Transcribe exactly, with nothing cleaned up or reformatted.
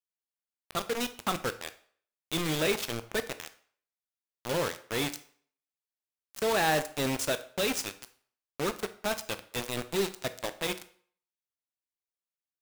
Company comforted, emulation quickened, glory raised. So as in such places, worship custom is in his exaltation.